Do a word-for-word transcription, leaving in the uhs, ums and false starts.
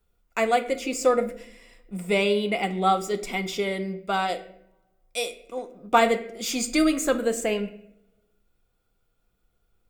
I like that she's sort of vain and loves attention, but it by the she's doing some of the same